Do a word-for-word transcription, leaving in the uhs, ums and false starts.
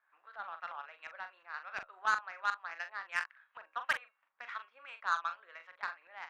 กูตลอดตลอดอะไรเงี้ยเวลามีงานว่าแบบเออว่างไหมว่างไหมแล้วงานเนี้ยเหมือนต้องไปไปทำที่อเมริกามั้งหรืออะไรสักอย่างนึงนี่แหละ